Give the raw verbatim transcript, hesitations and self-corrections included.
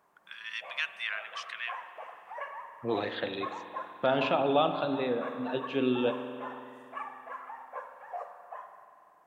بجد يعني مش كلام. الله يخليك. فإن شاء الله نخلي نأجل